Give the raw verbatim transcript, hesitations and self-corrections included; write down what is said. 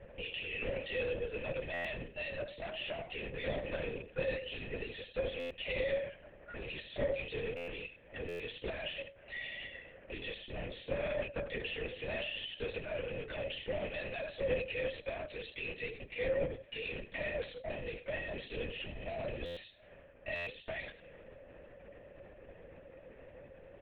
Taylor was another man, and that's not shocking. We all know that he really just doesn't care who he's talking to and who he's flashing. He just wants uh, a picture of flash, doesn't matter who it comes from, and that's all he cares about, just being taken care of. Game Pass, OnlyFans, digital models, and his bank.